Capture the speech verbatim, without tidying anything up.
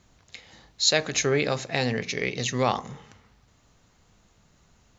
Secretary of Energy is wrong.